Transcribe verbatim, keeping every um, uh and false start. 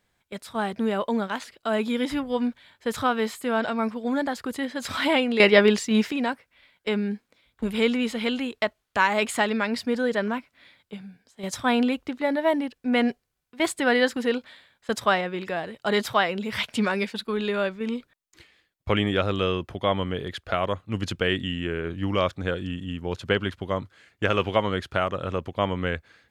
Jeg tror, at nu er jeg jo ung og rask, og ikke i risikogruppen, så jeg tror, hvis det var en omgang corona, der skulle til, så tror jeg egentlig, at jeg ville sige, fint nok. Øhm, nu er vi heldigvis så heldige, at der er ikke særlig mange smittede i Danmark, øhm, så jeg tror egentlig ikke, det bliver nødvendigt. Men hvis det var det, der skulle til, så tror jeg, jeg ville gøre det. Og det tror jeg egentlig rigtig mange efterskoleelever ville. Pauline, jeg havde lavet programmer med eksperter. Nu er vi tilbage i øh, juleaften her i, i vores tilbageblikksprogram. Jeg har lavet programmer med eksperter, jeg har lavet programmer med